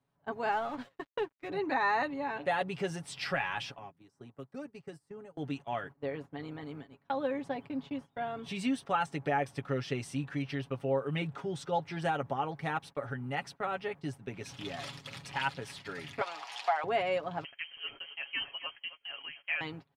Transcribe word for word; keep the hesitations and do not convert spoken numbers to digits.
Well, good and bad, yeah. Bad because it's trash, obviously, but good because soon it will be art. There's many, many, many colors I can choose from. She's used plastic bags to crochet sea creatures before, or made cool sculptures out of bottle caps, but her next project is the biggest yet. Tapestry. From far away, it will have